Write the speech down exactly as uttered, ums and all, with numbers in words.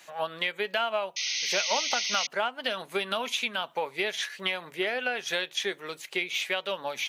on nie wydawał, że on tak naprawdę wynosi na powierzchnię wiele rzeczy w ludzkiej świadomości.